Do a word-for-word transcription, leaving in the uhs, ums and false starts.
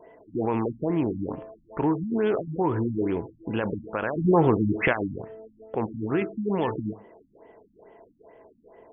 новим механізмом, пружиною або гирою для безперервного звучання. Композиції можуть